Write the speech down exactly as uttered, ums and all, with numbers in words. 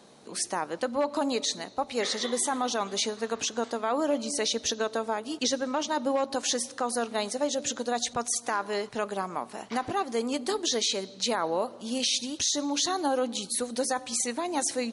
ustawy. To było konieczne. Po pierwsze, żeby samorządy się do tego przygotowały, rodzice się przygotowali i żeby można było to wszystko zorganizować, żeby przygotować podstawy programowe. Naprawdę niedobrze się działo, jeśli przymuszano rodziców do zapisywania swoich